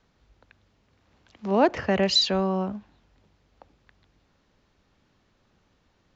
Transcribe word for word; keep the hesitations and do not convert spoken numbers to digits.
вот хорошо